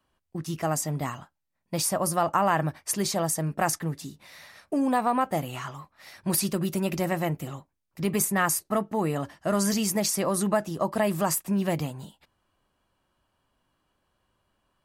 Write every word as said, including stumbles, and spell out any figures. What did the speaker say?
Utíkala jsem dál. Než se ozval alarm, slyšela jsem prasknutí. Únava materiálu. Musí to být někde ve ventilu. Kdybys nás propojil, rozřízneš si o zubatý okraj vlastní vedení.